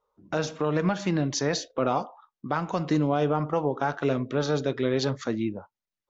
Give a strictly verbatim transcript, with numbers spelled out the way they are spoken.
Els problemes financers, però, van continuar i van provocar que l'empresa es declarés en fallida.